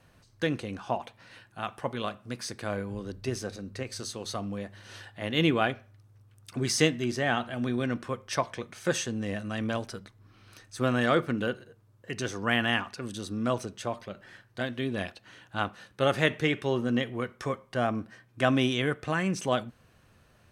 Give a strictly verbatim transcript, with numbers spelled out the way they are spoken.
stinking hot, uh, probably like Mexico or the desert in Texas or somewhere. And anyway, we sent these out and we went and put chocolate fish in there and they melted. So when they opened it, it just ran out. It was just melted chocolate. Don't do that. Um, but I've had people in the network put um, gummy airplanes like